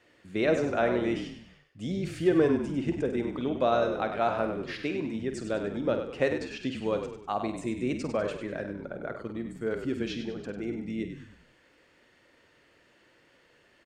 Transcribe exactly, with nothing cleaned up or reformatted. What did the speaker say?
Wer sind eigentlich die Firmen, die hinter dem globalen Agrarhandel stehen, die hierzulande niemand kennt? Stichwort A B C D zum Beispiel, ein, ein Akronym für vier verschiedene Unternehmen, die